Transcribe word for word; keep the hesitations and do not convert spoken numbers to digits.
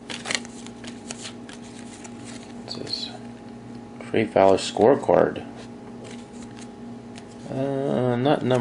What's this? Free Fowler scorecard. Uh, not number.